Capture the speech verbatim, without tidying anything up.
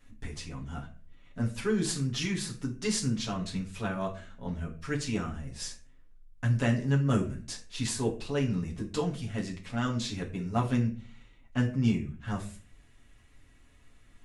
Pity on her, and threw some juice of the disenchanting flower on her pretty eyes. And then in a moment she saw plainly the donkey-headed clown she had been loving, and knew how